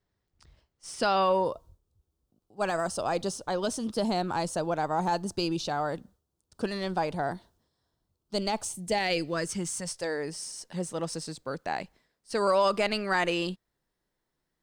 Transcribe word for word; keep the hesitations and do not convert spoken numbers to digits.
So whatever. So I just, I listened to him. I said, whatever. I had this baby shower. Couldn't invite her. The next day was his sister's, his little sister's birthday. So we're all getting ready.